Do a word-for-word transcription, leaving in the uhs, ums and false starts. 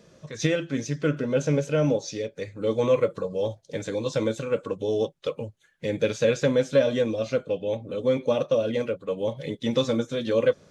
Que sí, al principio, el primer semestre éramos siete, luego uno reprobó, en segundo semestre reprobó otro, en tercer semestre alguien más reprobó, luego en cuarto alguien reprobó, en quinto semestre yo reprobé.